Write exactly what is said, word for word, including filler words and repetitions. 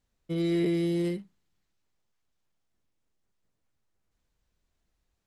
えー、